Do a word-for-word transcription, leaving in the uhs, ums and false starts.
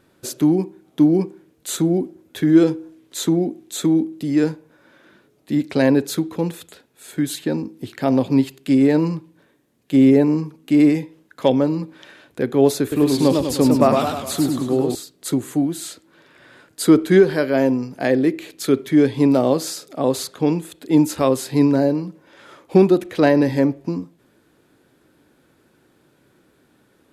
Du, du, zu, Tür, zu, zu dir, die kleine Zukunft, Füßchen, ich kann noch nicht gehen, gehen, geh, kommen, der große Fluss noch zum Bach, zu groß, zu Fuß, zur Tür herein, eilig, zur Tür hinaus, Auskunft, ins Haus hinein, hundert kleine Hemden,